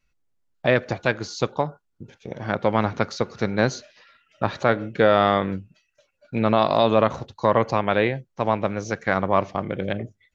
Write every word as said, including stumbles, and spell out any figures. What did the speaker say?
هي بتحتاج الثقة. بت- طبعا هحتاج ثقة الناس. هحتاج آم، إن أنا أقدر أخد قرارات عملية. طبعا ده من الذكاء، أنا بعرف أعمله يعني.